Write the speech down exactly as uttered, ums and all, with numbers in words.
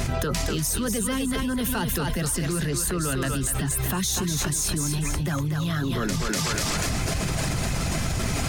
Il suo design non è fatto per sedurre solo alla vista, fascino e passione da ogni angolo.